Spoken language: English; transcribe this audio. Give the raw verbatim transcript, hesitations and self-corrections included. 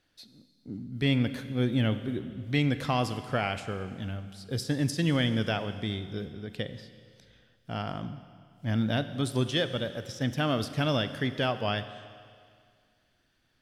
being the you know being the cause of a crash, or you know insinuating that that would be the the case. Um, and that was legit, but at the same time, I was kind of like creeped out by